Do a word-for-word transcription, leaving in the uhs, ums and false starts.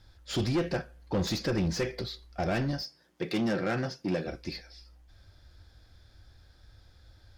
Su dieta consiste de insectos, arañas, pequeñas ranas y lagartijas.